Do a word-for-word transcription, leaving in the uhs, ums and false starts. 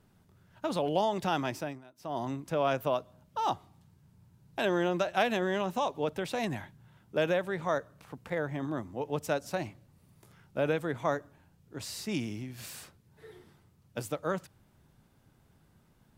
That was a long time I sang that song until I thought, oh, I never really, I never really thought what they're saying there. Let every heart prepare him room. What's that saying? Let every heart receive as the earth.